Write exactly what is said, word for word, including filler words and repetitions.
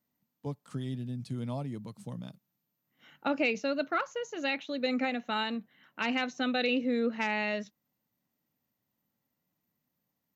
book created into an audiobook format? Okay, so the process has actually been kind of fun. I have somebody who has